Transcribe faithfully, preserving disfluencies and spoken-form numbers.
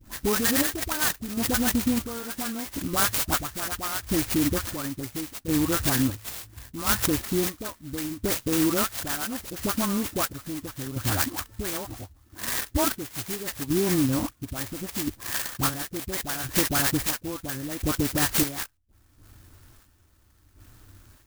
Porque tienes que pagar, quinientos veinticinco euros al mes, vas a pasar a pagar seiscientos cuarenta y seis euros al mes, más seiscientos veinte euros cada mes, estos son mil cuatrocientos euros al año. Pero ojo, porque si sigue subiendo, y parece que sí, habrá que prepararse para que esa cuota de la hipoteca sea